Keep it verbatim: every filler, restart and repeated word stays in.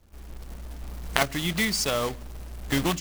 After you do so, Google